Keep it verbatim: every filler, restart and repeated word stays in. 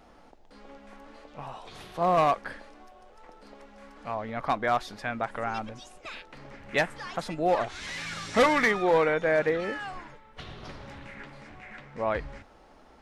Oh, fuck. Oh, you know, I can't be asked to turn back around and... Yeah, have some water. Holy water, that is. Right.